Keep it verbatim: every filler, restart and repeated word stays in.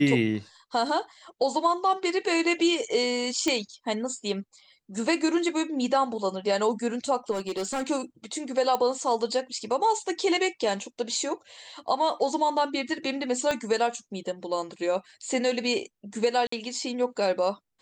Çok İyi. hı hı. O zamandan beri böyle bir, eee, şey, hani, nasıl diyeyim, güve görünce böyle bir midem bulanır. Yani o görüntü aklıma geliyor. Sanki o bütün güveler bana saldıracakmış gibi ama aslında kelebek yani çok da bir şey yok. Ama o zamandan beridir benim de mesela güveler çok midemi bulandırıyor. Senin öyle bir güvelerle ilgili şeyin yok galiba.